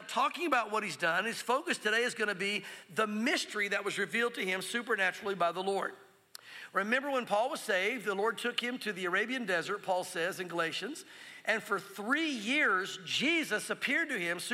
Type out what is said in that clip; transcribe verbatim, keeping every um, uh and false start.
talking about what he's done. His focus today is going to be the mystery that was revealed to him supernaturally by the Lord. Remember when Paul was saved, the Lord took him to the Arabian desert, Paul says in Galatians, and for three years, Jesus appeared to him